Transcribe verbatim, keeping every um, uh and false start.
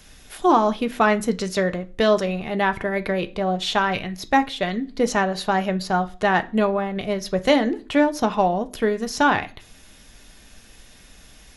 Fall, he finds a deserted building, and after a great deal of shy inspection, to satisfy himself that no one is within, drills a hole through the side.